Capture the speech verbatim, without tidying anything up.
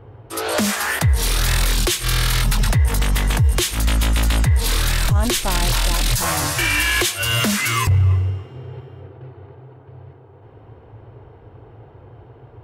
on five dot com